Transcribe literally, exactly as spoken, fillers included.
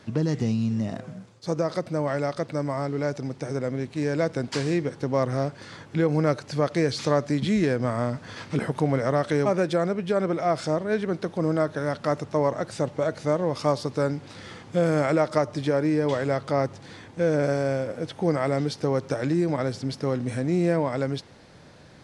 البلدين. صداقتنا وعلاقتنا مع الولايات المتحدة الأمريكية لا تنتهي، باعتبارها اليوم هناك اتفاقية استراتيجية مع الحكومة العراقية. هذا جانب. الجانب الآخر يجب أن تكون هناك علاقات تتطور أكثر فأكثر، وخاصة علاقات تجارية وعلاقات تكون على مستوى التعليم وعلى مستوى المهنية وعلى مستوى